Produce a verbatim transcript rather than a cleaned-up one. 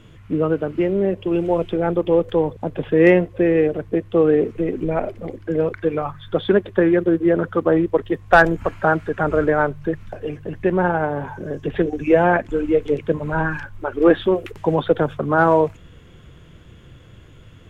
y donde también estuvimos estudiando todos estos antecedentes respecto de, de, la, de, lo, de las situaciones que está viviendo hoy día nuestro país, porque es tan importante, tan relevante. El, el tema de seguridad, yo diría que es el tema más, más grueso, cómo se ha transformado